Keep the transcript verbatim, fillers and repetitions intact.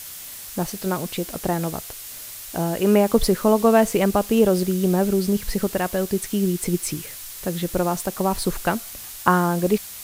Dá se to naučit a trénovat. I my jako psychologové si empatii rozvíjíme v různých psychoterapeutických výcvicích. Takže pro vás taková vsuvka. A když